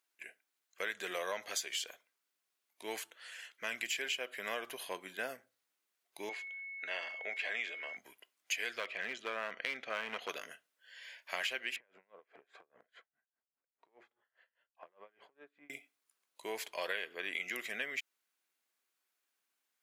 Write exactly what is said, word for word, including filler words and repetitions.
ولی دلارام پسش زد. گفت من که چهل شب کنار تو خوابیدم. گفت نه، اون کنیز من بود. چهل تا کنیز دارم، این تا این خودمه. هر شب یکی از اونها رو فرستادم. گفت حالا ولی خودتی؟ گفت آره، ولی اینجور که نمیشه.